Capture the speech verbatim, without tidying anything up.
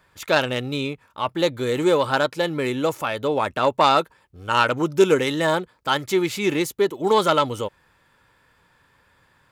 राजकारण्यांनी आपल्या गैरवेव्हारांतल्यान मेळिल्लो फायदो वाटावपाक नाडबुद्द लडयल्ल्यान तांचेविशीं रेस्पेत उणो जाला म्हजो.